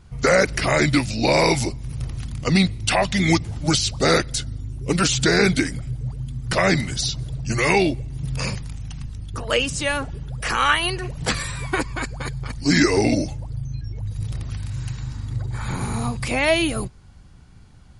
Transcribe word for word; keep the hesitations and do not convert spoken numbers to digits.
That kind of love? I mean, talking with respect, understanding, kindness, you know? Glacia? Kind? Leo. Okay,